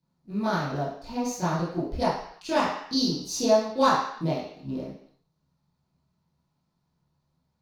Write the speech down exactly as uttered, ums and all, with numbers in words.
买了 Tesla 的股票，赚一千万美元。